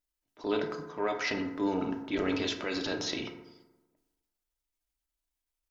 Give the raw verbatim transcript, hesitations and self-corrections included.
Political corruption boomed during his presidency.